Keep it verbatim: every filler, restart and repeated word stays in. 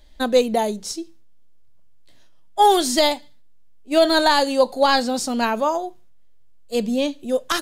dans le pays d'Haïti. onze yo dans la rue yo croise ensemble avant, eh bien, yo